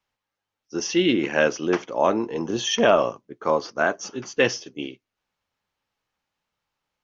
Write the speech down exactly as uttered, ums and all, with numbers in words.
The sea has lived on in this shell because that's its destiny.